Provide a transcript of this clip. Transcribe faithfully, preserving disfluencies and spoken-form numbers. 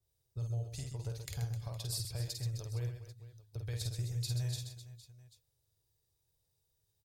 The more people that can participate in the web, the better the internet.